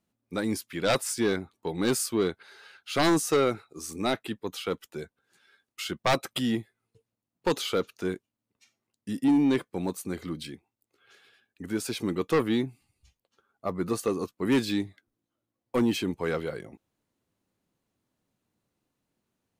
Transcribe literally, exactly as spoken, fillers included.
na inspiracje, pomysły, szanse, znaki, podszepty, przypadki, podszepty i innych pomocnych ludzi. Gdy jesteśmy gotowi, aby dostać odpowiedzi, oni się pojawiają.